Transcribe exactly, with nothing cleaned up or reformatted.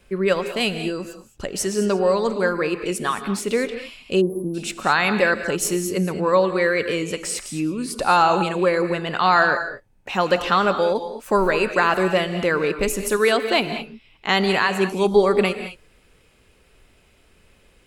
real thing. You have places in the world where rape is not considered a huge crime. There are places in the world where it is excused, uh, you know, where women are held accountable for rape rather than their rapists. It's a real thing. And, you know, as a global organization,